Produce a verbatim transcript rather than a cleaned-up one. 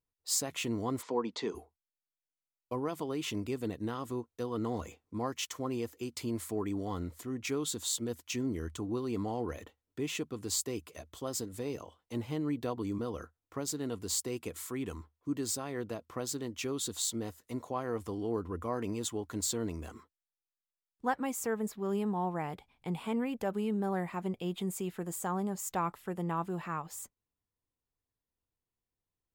Section one forty-two. A revelation given at Nauvoo, Illinois, March twentieth, eighteen forty-one through Joseph Smith Junior to William Allred, Bishop of the Stake at Pleasant Vale, and Henry W. Miller, President of the Stake at Freedom, who desired that President Joseph Smith inquire of the Lord regarding his will concerning them. Let my servants William Allred and Henry W. Miller have an agency for the selling of stock for the Nauvoo House.